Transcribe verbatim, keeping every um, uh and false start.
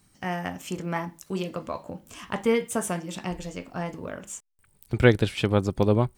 e, firmę u jego boku. A ty co sądzisz, Grzesiek, o Edwards? Ten projekt też mi się bardzo podoba.